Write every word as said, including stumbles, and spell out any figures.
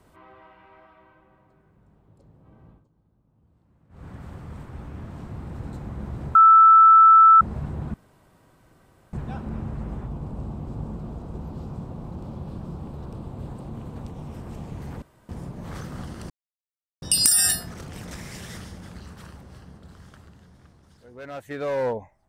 Bueno, ha sido